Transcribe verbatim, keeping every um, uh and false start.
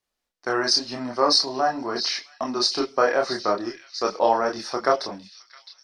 There is a universal language understood by everybody, but already forgotten.